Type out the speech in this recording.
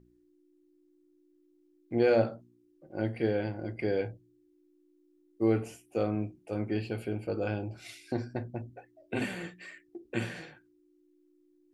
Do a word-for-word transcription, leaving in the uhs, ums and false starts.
Ja, okay, okay. Gut, dann, dann gehe ich auf jeden Fall dahin.